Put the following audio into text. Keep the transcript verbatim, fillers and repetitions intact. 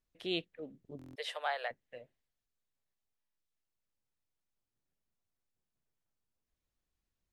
কি একটু বুঝতে সময় লাগবে।